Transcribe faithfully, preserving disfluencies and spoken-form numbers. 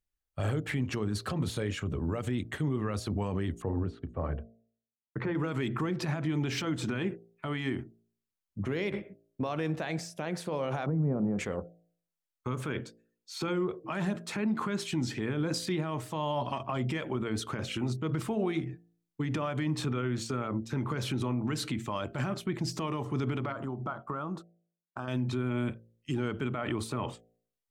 I hope you enjoy this conversation with Ravi Kumaraswamy from Riskified. Okay, Ravi, great to have you on the show today. How are you? Great. Martin, thanks, thanks for having me on your show. Perfect. So I have ten questions here. Let's see how far I get with those questions. But before we, we dive into those um, ten questions on Riskified, perhaps we can start off with a bit about your background and uh, you know, a bit about yourself.